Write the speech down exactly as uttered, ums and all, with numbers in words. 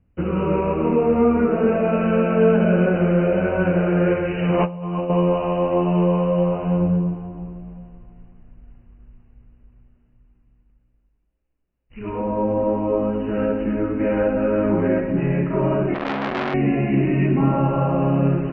Joseph together with Nicodemus